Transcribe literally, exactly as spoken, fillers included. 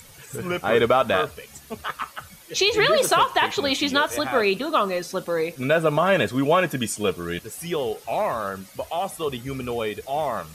Slippery. I ain't about that. She's really soft, actually. She's not slippery. Dugong is slippery. And that's a minus. We want it to be slippery. The seal arms, but also the humanoid arms.